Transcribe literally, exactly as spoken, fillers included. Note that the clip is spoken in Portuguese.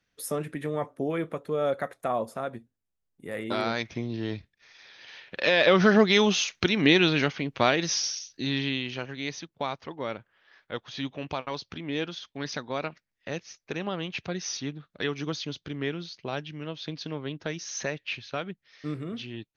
opção de pedir um apoio pra tua capital, sabe? E aí, Ah, entendi. É, eu já joguei os primeiros Age of Empires e já joguei esse quatro agora. Aí eu consigo comparar os primeiros com esse agora. É extremamente parecido. Aí eu digo assim, os primeiros lá de mil novecentos e noventa e sete, sabe? uhum, De